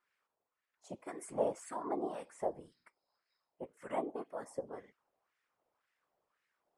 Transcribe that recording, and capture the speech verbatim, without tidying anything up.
Chickens lay so many eggs a week, it wouldn't be possible.